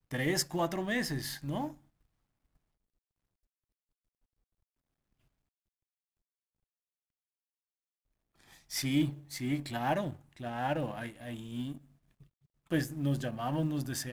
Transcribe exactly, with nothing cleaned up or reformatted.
Tres, cuatro meses, ¿no? Sí, sí, claro, claro. Ahí, ahí, pues nos llamamos, nos deseamos.